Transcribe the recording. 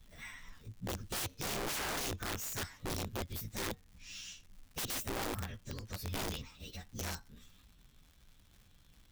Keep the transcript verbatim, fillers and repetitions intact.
Joukkojen kanssa, niin me pystytään tekemään sitä laukaharjoittelua tosi hyvin. Ja, ja